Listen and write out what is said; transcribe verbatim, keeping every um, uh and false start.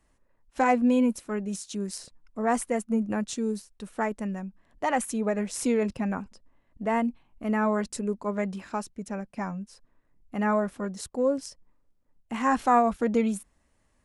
Five minutes for this juice. Orestes did not choose to frighten them. Let us see whether Cyril cannot. Then an hour to look over the hospital accounts. An hour for the schools. A half hour for the res-